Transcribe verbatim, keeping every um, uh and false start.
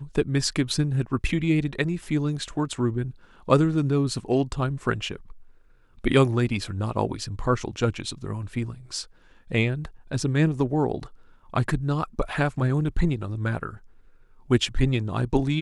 that Miss Gibson had repudiated any feelings towards Reuben other than those of old-time friendship. But young ladies are not always impartial judges of their own feelings, and, as a man of the world, I could not but have my own opinion on the matter, which opinion I believe